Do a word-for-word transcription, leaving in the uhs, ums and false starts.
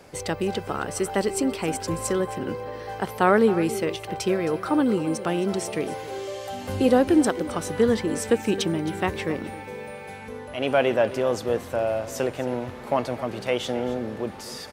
This W device is that it's encased in silicon, a thoroughly researched material commonly used by industry. It opens up the possibilities for future manufacturing. Anybody that deals with uh, silicon quantum computation would